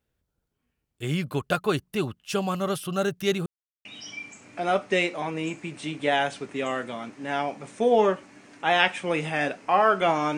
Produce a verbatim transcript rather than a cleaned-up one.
ଏଇ ଗୋଟାକ ଏତେ ଉଚ୍ଚ ମାନର ସୁନାରେ ତିଆରି। An update on the E P G gas with the argon. Now, before I actually had argon